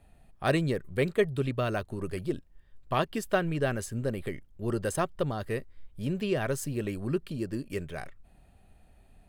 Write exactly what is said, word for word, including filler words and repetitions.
அறிஞர் வெங்கட் துலிபாலா கூறுகையில், பாகிஸ்தான் மீதான சிந்தனைகள் ஒரு தசாப்தமாக இந்திய அரசியலை உலுக்கியது என்றார்.